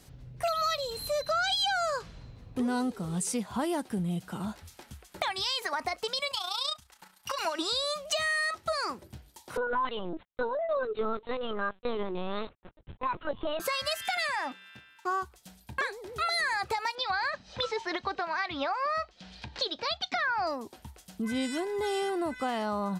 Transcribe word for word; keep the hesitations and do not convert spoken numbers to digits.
すごいよ。なんか足速くねえか。とりあえず渡ってみるね。くもりんジャンプ。くもりんどんどん上手になってるね。天才ですから。あ、ま、まあたまにはミスすることもあるよ。切り替えてこう。自分で言うのかよ。